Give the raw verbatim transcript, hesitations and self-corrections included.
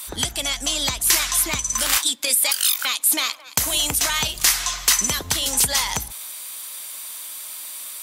Looking at me like snack, snack, gonna eat this smack, smack. Queens right, now kings left.